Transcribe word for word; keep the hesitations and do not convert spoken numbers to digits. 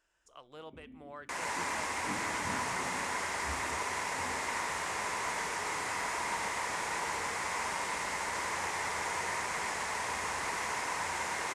a little bit more